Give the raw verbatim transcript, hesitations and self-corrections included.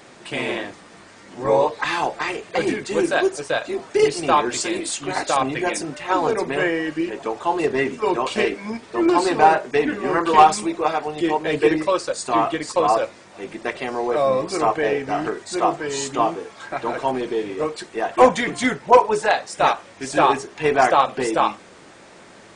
can roll. Ow! I, oh, hey, dude, dude, what's that? What's, what's that? You bit you me stopped or something. You scratched you me. You got some talents, man. Baby. Hey, don't call me a baby. Little don't, hey, don't call me a ba baby. You remember kitten. last week what happened when you get, called me hey, a baby? Get it close up. Stop. Dude, get it close stop. up. Hey, get that camera away from oh, me. Stop baby. Hey, that hurts. Stop. Baby. Stop it. Don't call me a baby. Yeah. Oh, dude, dude, what was that? Stop. Yeah. Stop. It's, it's payback, Stop. baby. Stop.